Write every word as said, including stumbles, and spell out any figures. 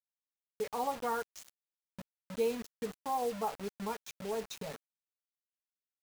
the oligarchs gained control, but with much bloodshed.